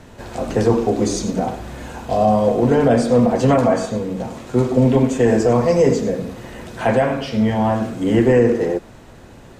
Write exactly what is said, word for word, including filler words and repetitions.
계속 보고 있습니다. 어, 오늘 말씀은 마지막 말씀입니다. 그 공동체에서 행해지는 가장 중요한 예배에 대해